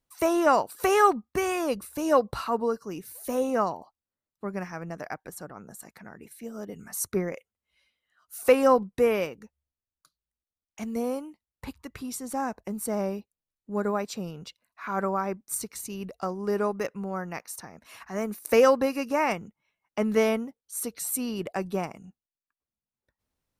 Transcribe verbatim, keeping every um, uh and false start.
Fail. Fail big. Fail publicly. Fail. We're going to have another episode on this. I can already feel it in my spirit. Fail big. And then pick the pieces up and say, what do I change? How do I succeed a little bit more next time? And then fail big again. And then succeed again.